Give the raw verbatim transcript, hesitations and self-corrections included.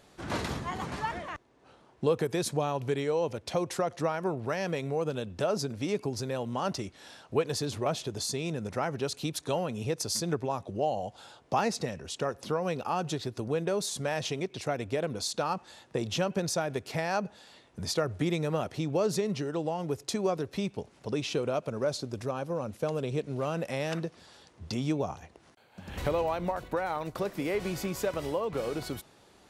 Look at this wild video of a tow truck driver ramming more than a dozen vehicles in El Monte. Witnesses rush to the scene and the driver just keeps going. He hits a cinder block wall. Bystanders start throwing objects at the window, smashing it to try to get him to stop. They jump inside the cab and they start beating him up. He was injured along with two other people. Police showed up and arrested the driver on felony hit and run and D U I. Hello, I'm Mark Brown. Click the A B C seven logo to subscribe.